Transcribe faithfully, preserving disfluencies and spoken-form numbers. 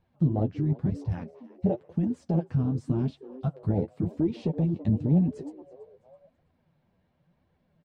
a luxury price tag. Hit up quince.com slash upgrade for free shipping and three hundred sixty